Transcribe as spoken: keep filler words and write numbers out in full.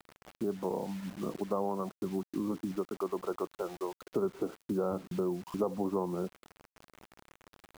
bo udało nam się wrócić do tego dobrego trendu, który przez chwilę był zaburzony